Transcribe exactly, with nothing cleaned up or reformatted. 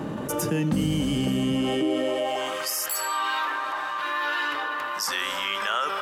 نیست.